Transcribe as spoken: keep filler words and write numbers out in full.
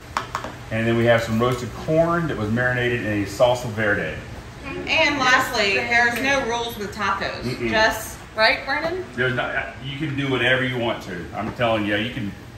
And then we have some roasted corn that was marinated in a salsa verde. And lastly, there's no rules with tacos. Mm-mm. Just, right, Brandon? There's not. You can do whatever you want to. I'm telling you, you can